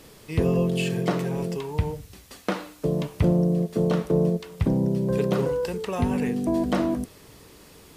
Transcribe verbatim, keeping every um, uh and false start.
Io ho cercato per contemplare